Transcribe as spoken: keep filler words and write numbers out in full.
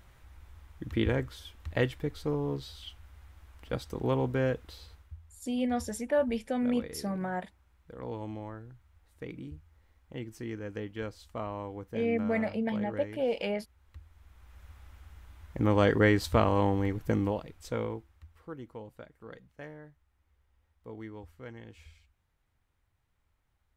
Repeat edge, edge pixels, just a little bit. Sí, no sé si te has visto Midsommar. They're a little more fadey. And you can see that they just fall within eh, the bueno, imagínate light rays. Que es... And the light rays fall only within the light. So, pretty cool effect right there. But we will finish